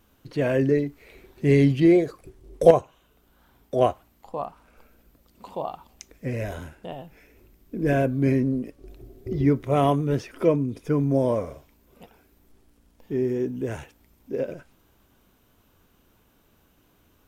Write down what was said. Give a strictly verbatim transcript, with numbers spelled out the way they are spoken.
j'allais, j'ai dit croix, croix. Croix, croix. Yeah. Yeah. That means you promise come tomorrow. Yeah. That, uh,